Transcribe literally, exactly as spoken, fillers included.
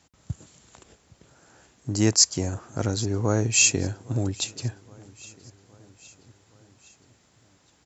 детские развивающие мультики